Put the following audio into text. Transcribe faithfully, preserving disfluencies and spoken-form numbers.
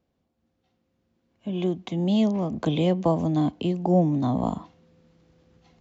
людмила глебовна игумнова